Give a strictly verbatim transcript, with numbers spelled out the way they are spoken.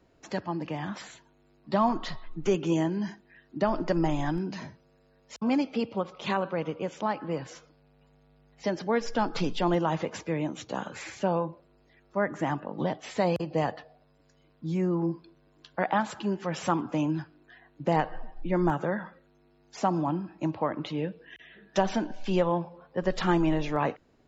step on the gas. Don't dig in. Don't demand. So many people have calibrated. It's like this. Since words don't teach, only life experience does. So, for example, let's say that you are asking for something that your mother, someone important to you, doesn't feel that the timing is right.